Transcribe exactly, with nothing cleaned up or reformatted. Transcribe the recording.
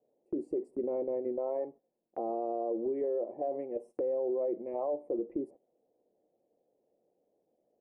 two hundred sixty-nine ninety-nine. Uh, we are having a sale right now for the piece